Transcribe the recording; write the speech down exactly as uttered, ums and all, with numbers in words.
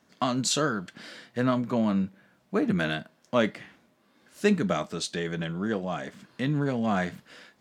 unserved. And I'm going, wait a minute. Like, think about this, David, in real life. In real life,